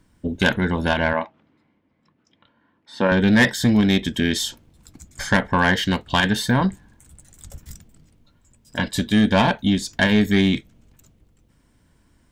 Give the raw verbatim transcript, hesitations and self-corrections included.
we'll get rid of that error. So the next thing we need to do is preparation of play the sound. And to do that, use A V